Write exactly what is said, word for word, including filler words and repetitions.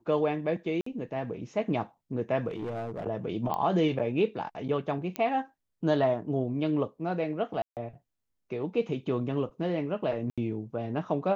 cơ quan báo chí người ta bị sát nhập, người ta bị uh, gọi là bị bỏ đi và ghép lại vô trong cái khác á. Nên là nguồn nhân lực nó đang rất là kiểu cái thị trường nhân lực nó đang rất là nhiều và nó không có